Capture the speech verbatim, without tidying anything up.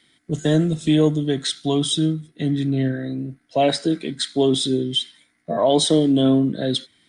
Within the field of explosive engineering, plastic explosives are also known as